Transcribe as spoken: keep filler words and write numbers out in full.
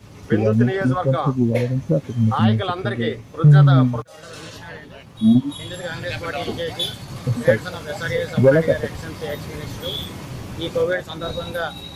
విందుర్తి నియోజకవర్గ నాయకులందరికీ కృతజ్ఞత. ఈ కోవిడ్ సందర్భంగా